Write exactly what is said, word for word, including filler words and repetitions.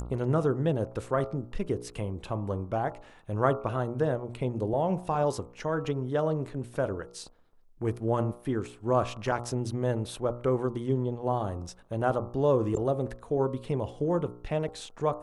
In another minute, the frightened pickets came tumbling back, and right behind them came the long files of charging, yelling Confederates. With one fierce rush, Jackson's men swept over the Union lines, and at a blow the eleventh Corps became a horde of panic-struck